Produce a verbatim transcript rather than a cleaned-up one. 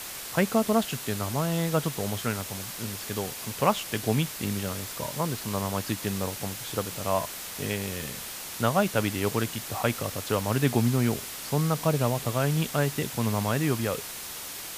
ハイカートラッシュっていう名前がちょっと面白いなと思うんですけど、トラッシュってゴミって意味じゃないですか。なんでそんな名前ついてるんだろうと思って調べたら、えー、長い旅で汚れ切ったハイカーたちはまるでゴミのよう。そんな彼らは互いにあえてこの名前で呼び合う。